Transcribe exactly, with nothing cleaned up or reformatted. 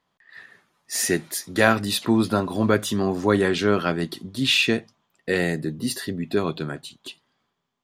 Cette gare dispose d'un grand bâtiment voyageurs avec guichets et de distributeurs automatiques.